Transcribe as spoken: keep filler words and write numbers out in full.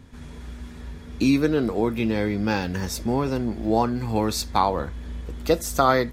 Even an ordinary man has more than one horsepower. It gets tired